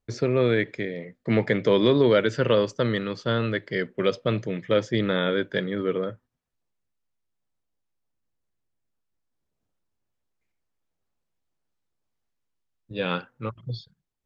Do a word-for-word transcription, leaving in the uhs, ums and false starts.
Eso lo de que, como que en todos los lugares cerrados también usan de que puras pantuflas y nada de tenis, ¿verdad? Ya, no, pues.